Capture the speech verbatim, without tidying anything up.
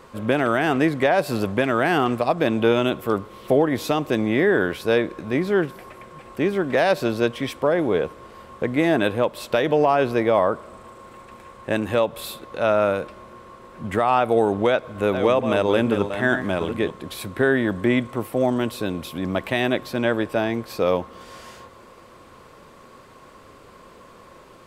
It's been around. These gases have been around. I've been doing it for forty something years. They, these are, these are gases that you spray with. Again, it helps stabilize the arc and helps uh, drive or wet the that weld metal into the parent metal, get superior bead performance and mechanics and everything. So